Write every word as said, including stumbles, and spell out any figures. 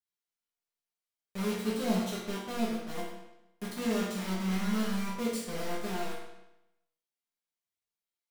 저희 부주 양쪽도 빼야겠다. 부주 제가 그냥 하나하나 떼주세요.